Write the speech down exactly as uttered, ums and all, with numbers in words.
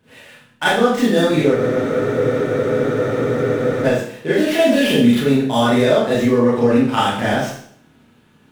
I'd love to know your... As there's a transition between audio, as you were recording podcasts,